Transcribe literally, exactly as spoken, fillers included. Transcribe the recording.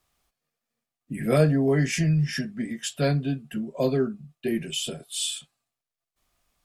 Evaluation should be extended to other datasets.